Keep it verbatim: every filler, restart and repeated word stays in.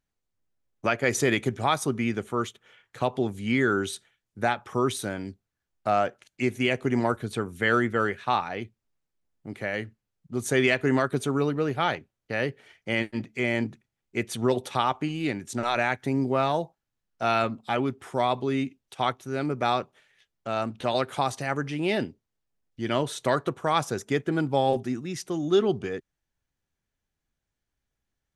like I said, it could possibly be the first couple of years that person, uh, if the equity markets are very, very high, okay, let's say the equity markets are really, really high, okay, and and it's real toppy and it's not acting well, um, I would probably talk to them about um, dollar cost averaging in, you know, start the process, get them involved at least a little bit